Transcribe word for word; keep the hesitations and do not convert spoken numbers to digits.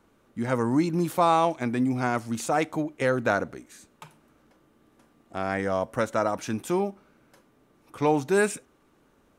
You have a README file, and then you have Recycle Air Database. I uh, press that option too. Close this.